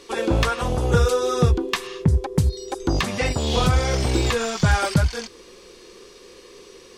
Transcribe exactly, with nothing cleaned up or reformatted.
Run on up. We ain't worried about nothing.